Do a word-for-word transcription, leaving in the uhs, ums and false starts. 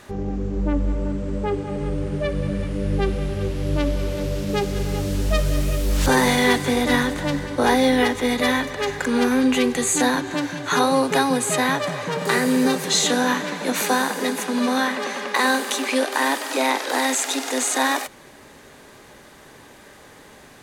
wrap it up? Why wrap it up? Come on, drink this up. Hold on, what's up? I know for sure you're falling for more. I'll keep you up, yeah, let's keep this up.